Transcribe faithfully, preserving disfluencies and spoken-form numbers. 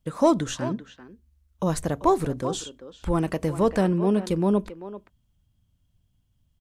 ερχόντουσαν, ο Αστραπόβροντος, που ανακατευόταν μόνο και μόνο